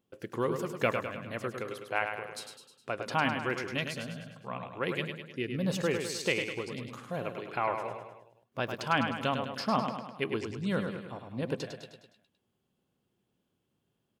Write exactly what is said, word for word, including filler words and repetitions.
But the growth of government never goes backwards. By the time of Richard Nixon and Ronald Reagan, the administrative state was incredibly powerful. By the time of Donald Trump, it was nearly omnipotent.